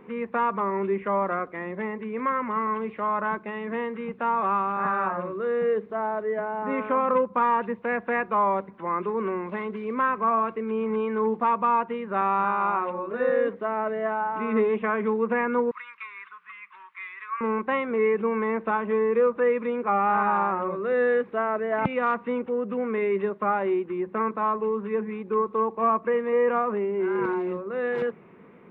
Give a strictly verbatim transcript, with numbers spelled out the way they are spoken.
De sabão de chora quem vem de mamão e chora quem vem de tauá. De choro pra de sacerdote quando não vem de magote, menino pra batizar. De reixa José no brinquedo de coqueiro, não tem medo, mensageiro eu sei brincar. Dia cinco do mês eu saí de Santa Luzia, vi doutor com a primeira vez.